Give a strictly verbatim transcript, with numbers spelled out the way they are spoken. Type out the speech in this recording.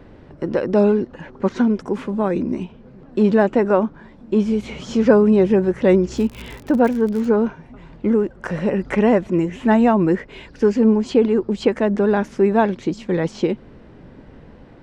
do, do początków wojny. I dlatego i ci żołnierze wyklęci to bardzo dużo krewnych, znajomych, którzy musieli uciekać do lasu i walczyć w lesie.